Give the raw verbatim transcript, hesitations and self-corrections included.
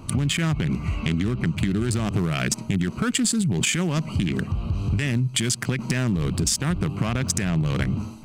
when shopping, and your computer is authorized, and your purchases will show up here. Then just click Download to start the products downloading.